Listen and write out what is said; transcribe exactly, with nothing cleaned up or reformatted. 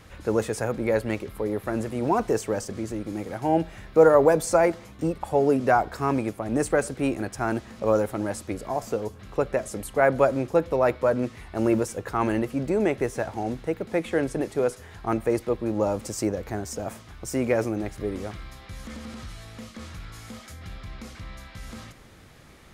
Delicious. I hope you guys make it for your friends. If you want this recipe so you can make it at home, go to our website, eat holy dot com. You can find this recipe and a ton of other fun recipes. Also, click that subscribe button, click the like button, and leave us a comment. And if you do make this at home, take a picture and send it to us on Facebook. We love to see that kind of stuff. I'll see you guys in the next video.